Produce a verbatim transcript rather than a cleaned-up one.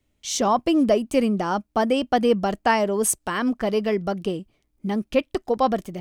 Shopping ದೈತ್ಯರಿಂದ ಪದೇ ಪದೇ ಬರ್ತಾ ಇರೋ ಸ್ಪ್ಯಾಮ್ ಕರೆಗಳ್ ಬಗ್ಗೆ ನಂಗ್ ಕೆಟ್ಟ್ ಕೋಪ ಬರ್ತಿದೆ.